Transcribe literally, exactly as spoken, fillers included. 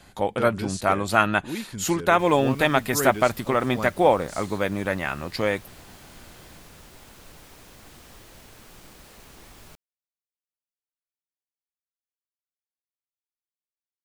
raggiunta a Losanna. Sul tavolo un tema che sta particolarmente a cuore al governo iraniano, cioè